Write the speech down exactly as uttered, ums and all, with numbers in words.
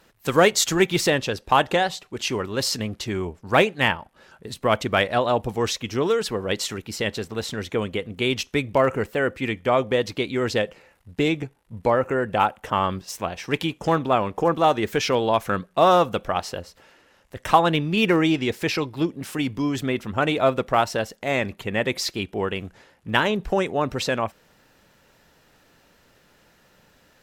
The Rights to Ricky Sanchez podcast, which you are listening to right now, is brought to you by L L Pavorsky Jewelers, where Rights to Ricky Sanchez listeners go and get engaged. Big Barker Therapeutic Dog Beds. Get yours at bigbarker.com slash Ricky. Kornblau and Kornblau, the official law firm of The Process. The Colony Meadery, the official gluten-free booze made from honey of The Process. And Kinetic Skateboarding, nine point one percent off.